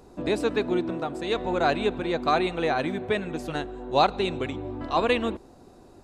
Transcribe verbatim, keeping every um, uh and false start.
தேசத்தை குறித்தும் தாம் செய்ய போகிற அரிய பெரிய காரியங்களை அறிவிப்பேன் என்று சொன்ன வார்த்தையின்படி அவரை நோக்கி